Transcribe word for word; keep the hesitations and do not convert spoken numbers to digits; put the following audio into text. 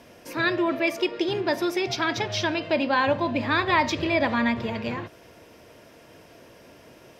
Rajasthan roadways की तीन बसों से छियासठ श्रमिक परिवारों को बिहार राज्य के लिए रवाना किया गया।